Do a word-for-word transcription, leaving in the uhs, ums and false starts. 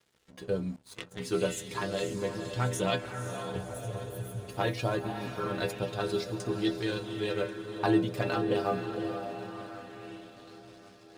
Und, ähm, ist jetzt nicht so, dass keiner immer guten Tag sagt. Falsch halten, wenn man als Partei so strukturiert wäre, wäre alle, die kein Amt mehr haben.